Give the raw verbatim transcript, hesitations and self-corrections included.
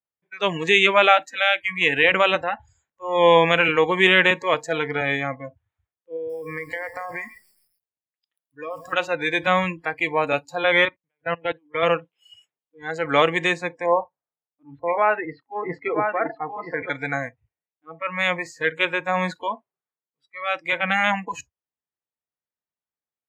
तो मुझे ये वाला अच्छा लगा क्योंकि रेड वाला था, तो मेरा लोगो भी रेड है तो अच्छा लग रहा है यहाँ पे। तो मैं क्या करता हूँ अभी ब्लर थोड़ा सा दे देता हूँ ताकि बहुत अच्छा लगे बैकग्राउंड का जो ब्लर। तो यहाँ से ब्लर भी दे सकते हो। उसके बाद इसको इसके ऊपर आपको सेट कर देना है। यहाँ पर मैं अभी सेट कर देता हूँ इसको। उसके बाद क्या करना है हमको